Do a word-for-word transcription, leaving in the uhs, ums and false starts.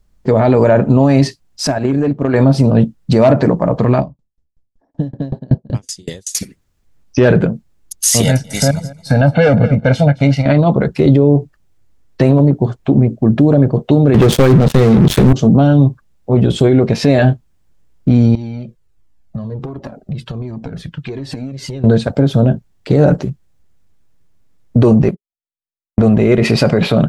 que vas a lograr no es salir del problema, sino llevártelo para otro lado. Así es. ¿Cierto? Entonces, suena, suena feo, porque hay personas que dicen, ay no, pero es que yo tengo mi, costu mi cultura, mi costumbre, yo soy, no sé, yo soy musulmán, o yo soy lo que sea, y no me importa, listo amigo, pero si tú quieres seguir siendo esa persona, quédate donde, donde eres esa persona.